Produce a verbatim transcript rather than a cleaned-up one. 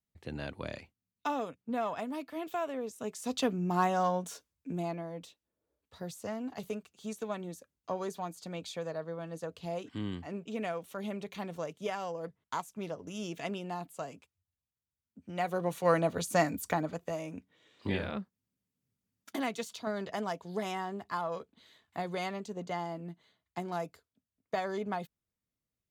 in that way. Oh, no. And my grandfather is like such a mild-mannered person. I think he's the one who's always wants to make sure that everyone is okay. Mm. And, you know, for him to kind of like yell or ask me to leave, I mean, that's like never before, never since kind of a thing. Yeah. And I just turned and like ran out. I ran into the den and like buried my